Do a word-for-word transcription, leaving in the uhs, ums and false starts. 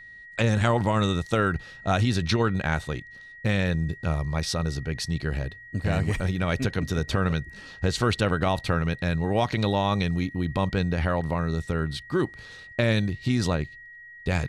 And Harold Varner the third, uh, he's a Jordan athlete. And uh, my son is a big sneakerhead. Okay. And, uh, you know, I took him to the tournament, his first ever golf tournament, and we're walking along, and we we bump into Harold Varner the third's group. And he's like, Dad,